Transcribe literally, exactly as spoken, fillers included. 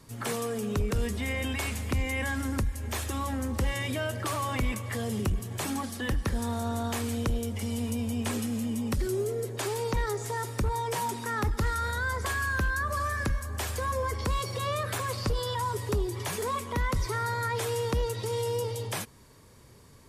कोई उजली किरण तुम थे या कोई कली मुस्काई थी, तुम थे या सपनों का ताज़ा हवा, तुम थे कि खुशियों की घटा छाई थी।